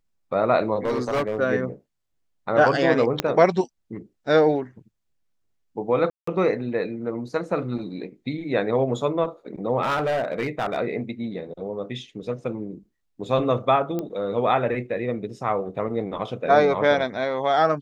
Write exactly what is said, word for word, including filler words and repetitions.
فلا الموضوع بصراحة بالظبط، جامد ايوه. جدا. انا لا برضو يعني لو انت برضو اقول. بقول لك برضو ال- ال- المسلسل فيه يعني هو مصنف ان هو اعلى ريت على اي ام بي دي، يعني هو ما فيش مسلسل مصنف بعده. آه، هو اعلى ريت تقريبا ب تسعة وثمانية من عشرة تقريبا من ايوه عشرة. فعلا، ايوه هو اعلى